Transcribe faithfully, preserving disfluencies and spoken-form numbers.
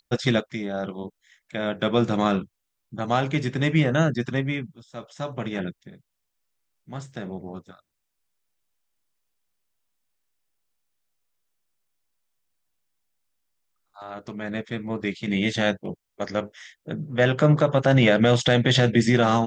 अच्छी लगती है यार वो। क्या डबल धमाल, धमाल के जितने भी है ना, जितने भी सब सब बढ़िया लगते हैं। मस्त है वो बहुत ज्यादा। हाँ तो मैंने फिर वो देखी नहीं है शायद वो, मतलब वेलकम का पता नहीं यार, मैं उस टाइम पे शायद बिजी रहा हूँ।